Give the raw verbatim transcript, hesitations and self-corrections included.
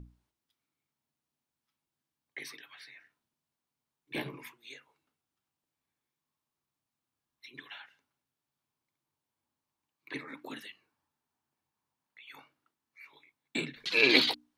¿Qué se le va a hacer? Ya no lo fluyeron. Sin llorar. Pero recuerden que yo soy el...